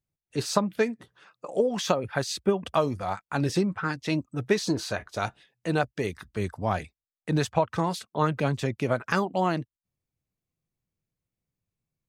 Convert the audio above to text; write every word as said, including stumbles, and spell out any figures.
is something that also has spilled over and is impacting the business sector in a big, big way. In this podcast, I'm going to give an outline